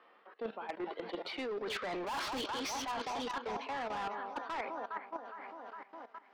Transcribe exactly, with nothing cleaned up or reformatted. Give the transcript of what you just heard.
divided into two which ran roughly east-south-east and parallel apart.